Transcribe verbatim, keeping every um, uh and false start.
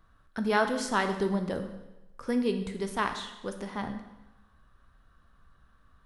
On the outer side of the window, clinging to the sash, was the hand.